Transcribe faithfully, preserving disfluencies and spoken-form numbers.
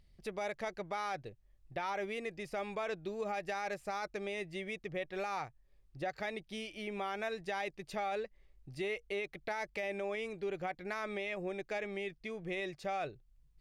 पाँच बरखक बाद डार्विन दिसम्बर दू हजार सातमे जीवित भेटलाह, जखन कि ई मानल जाइत छल जे एकटा कैनोइंग दुर्घटनामे हुनकर मृत्यु भेल छल।